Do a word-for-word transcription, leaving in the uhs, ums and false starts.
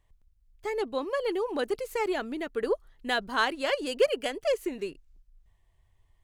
తన బొమ్మలను మొదటిసారి అమ్మినప్పుడు నా భార్య ఎగిరి గంతేసింది.